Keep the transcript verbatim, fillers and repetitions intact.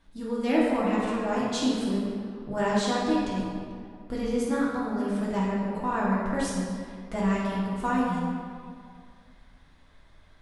You will therefore have to write chiefly what I shall dictate, but it is not only for that I require a person that I can confide in.